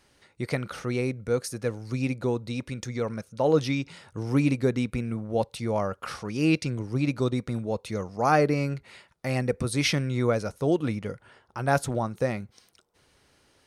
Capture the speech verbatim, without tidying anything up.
You can create books that really go deep into your methodology, really go deep in what you are creating, really go deep in what you're writing, and they position you as a thought leader. And that's one thing.